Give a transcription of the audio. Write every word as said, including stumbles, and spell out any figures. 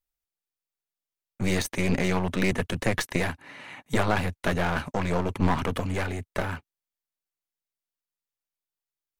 Viestiin ei ollut liitetty tekstiä ja lähettäjää oli ollut mahdoton jäljittää.